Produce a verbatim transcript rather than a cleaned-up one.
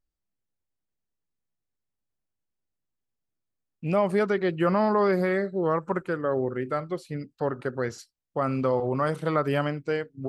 No, fíjate que yo no lo dejé de jugar porque lo aburrí tanto, sin, porque pues cuando uno es relativamente